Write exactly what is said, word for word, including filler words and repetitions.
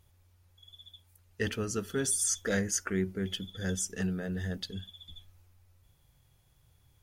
It was the first skyscraper to pass in Manhattan.